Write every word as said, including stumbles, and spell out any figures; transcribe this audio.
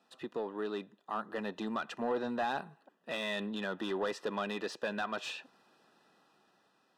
people really aren't going to do much more than that, and, you know, be a waste of money to spend that much